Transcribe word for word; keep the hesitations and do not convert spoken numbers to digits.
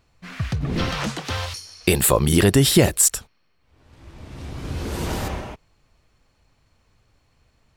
Informiere dich jetzt.